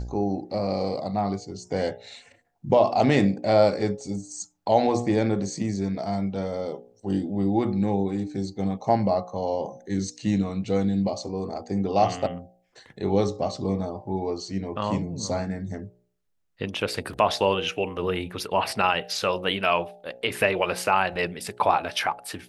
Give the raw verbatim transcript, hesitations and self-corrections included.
statistical uh, analysis there. But I mean, uh, it's it's almost the end of the season, and uh, we we would know if he's gonna come back or is keen on joining Barcelona. I think the last mm. time it was Barcelona who was, you know, keen oh, on signing him. Interesting, because Barcelona just won the league, was it last night? So that, you know, if they want to sign him, it's a quite an attractive